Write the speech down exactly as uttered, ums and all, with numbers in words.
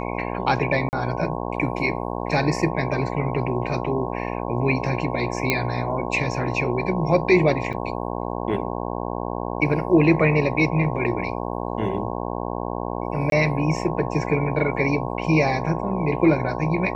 आते टाइम में आना था, क्योंकि चालीस से पैंतालीस किलोमीटर दूर था, तो वही था कि बाइक से ही आना है। और छः साढ़े छः हो गए थे, बहुत तेज बारिश लगी, इवन ओले पड़ने लगे इतनी बड़ी बड़ी। मैं बीस से पच्चीस किलोमीटर करीब ही आया था, तो मेरे को लग रहा था कि मैं